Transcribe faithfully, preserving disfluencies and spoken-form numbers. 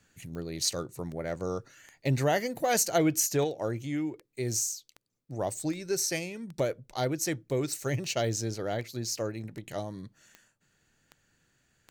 you can really start from whatever. And Dragon Quest, I would still argue, is roughly the same, but I would say both franchises are actually starting to become